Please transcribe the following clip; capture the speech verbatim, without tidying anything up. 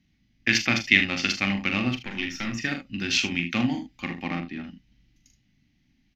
Estas tiendas están operadas por licencia de Sumitomo Corporation.